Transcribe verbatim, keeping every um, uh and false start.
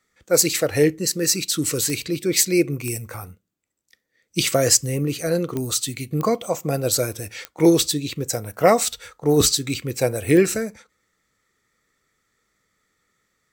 dass ich verhältnismäßig zuversichtlich durchs Leben gehen kann. Ich weiß nämlich einen großzügigen Gott auf meiner Seite, großzügig mit seiner Kraft, großzügig mit seiner Hilfe,